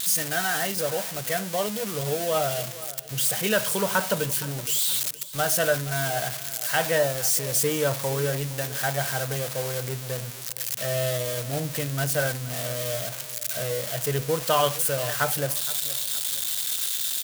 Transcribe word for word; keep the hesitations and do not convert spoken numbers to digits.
بس ان انا عايز اروح مكان برضو اللي هو مستحيل ادخله حتى بالفلوس. مثلا آه، حاجة سياسية قوية جدا، حاجة حربية قوية جدا. آه، ممكن مثلا آه، آه، اتليبورت اقعد في حفلة في